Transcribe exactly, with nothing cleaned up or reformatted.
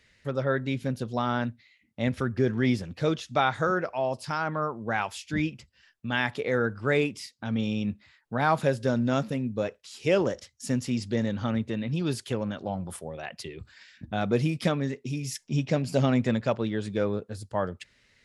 for the Herd defensive line, and for good reason. Coached by Herd all-timer Ralph Street, Mac era great. I mean, Ralph has done nothing but kill it since he's been in Huntington, and he was killing it long before that too. Uh, but he comes, he's he comes to Huntington a couple of years ago as a part of